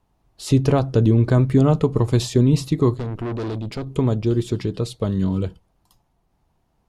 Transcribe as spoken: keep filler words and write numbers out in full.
Si tratta di un campionato professionistico che include le diciotto maggiori società spagnole.